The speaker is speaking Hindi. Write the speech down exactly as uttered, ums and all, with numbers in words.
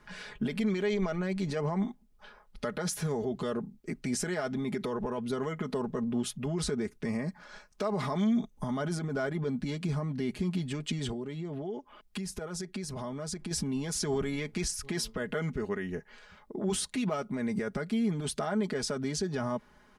लेकिन मेरा ये मानना है कि जब हम तटस्थ होकर एक तीसरे आदमी के तौर पर, ऑब्जर्वर के तौर पर दूर से देखते हैं, तब हम हमारी जिम्मेदारी बनती है कि हम देखें कि जो चीज़ हो रही है वो किस तरह से, किस भावना से, किस नीयत से हो रही है, किस किस पैटर्न पे हो रही है। उसकी बात मैंने किया था कि हिंदुस्तान एक ऐसा देश है जहाँ